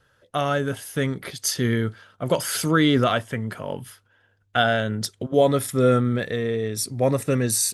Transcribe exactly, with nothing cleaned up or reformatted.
either think to, I've got three that I think of, and one of them is one of them is